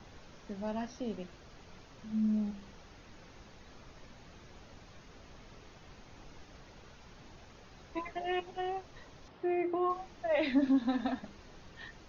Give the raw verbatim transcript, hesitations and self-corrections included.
素晴らしいです。うん。えー、すごい。